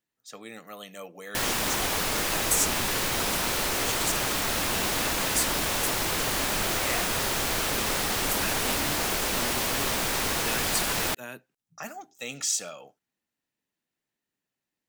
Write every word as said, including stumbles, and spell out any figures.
so we didn't really know where he was. Did I just forget that? I don't think so.